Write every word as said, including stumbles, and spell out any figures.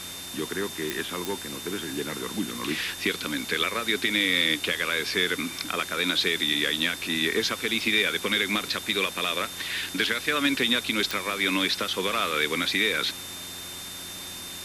Yo creo que es algo que nos debe llenar de orgullo, ¿no, Luis? Ciertamente. La radio tiene que agradecer a la cadena SER y a Iñaki esa feliz idea de poner en marcha Pido la Palabra. Desgraciadamente, Iñaki, nuestra radio no está sobrada de buenas ideas.